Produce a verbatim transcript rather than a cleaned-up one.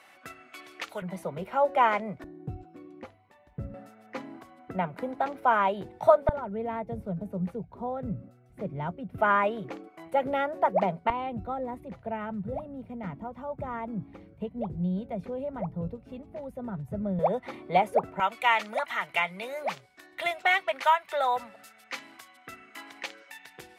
คนผสมให้เข้ากันนำขึ้นตั้งไฟคนตลอดเวลาจนส่วนผสมสุกข้นเสร็จแล้วปิดไฟจากนั้นตัดแบ่งแป้งก้อนละสิบกรัมเพื่อให้มีขนาดเท่าๆกันเทคนิคนี้จะช่วยให้หมั่นโถทุกชิ้นฟูสม่ำเสมอและสุกพร้อมกันเมื่อผ่านการนึ่งคลึงแป้งเป็นก้อนกลม